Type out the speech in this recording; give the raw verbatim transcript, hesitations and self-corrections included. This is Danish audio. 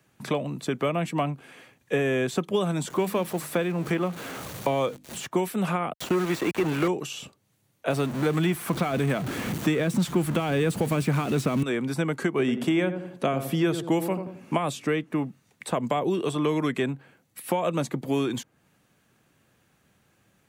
klovn til et børnearrangement. Øh, så bryder han en skuffe op for at få fat i nogle piller, og skuffen har tydeligvis ikke en lås. Altså, lad mig lige forklare det her. Det er sådan en skuffe, der er, jeg tror faktisk, jeg har det samme derhjemme. Det er sådan, man køber i IKEA. Der er fire skuffer, meget straight. Du tager dem bare ud, og så lukker du igen. For at man skal bryde en